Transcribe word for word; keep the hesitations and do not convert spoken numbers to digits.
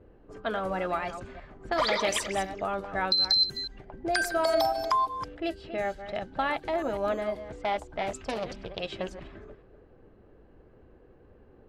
Oh no, otherwise. So let's just select one from this one. Click here to apply, and we want to set the notifications.